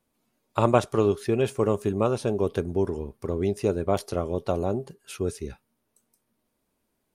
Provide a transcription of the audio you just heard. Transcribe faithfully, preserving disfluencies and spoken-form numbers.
Ambas producciones fueron filmadas en Gotemburgo, provincia de Västra Götaland, Suecia.